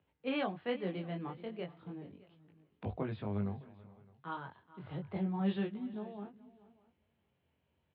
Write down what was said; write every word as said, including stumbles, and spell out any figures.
et on fait de l'événementiel gastronomique. Pourquoi les survenants? Ah, c'est tellement joli, non? Hein?